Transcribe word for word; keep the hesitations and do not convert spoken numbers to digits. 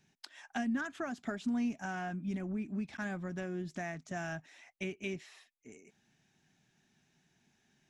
Uh, not for us personally. Um, you know, we, we kind of are those that uh, if,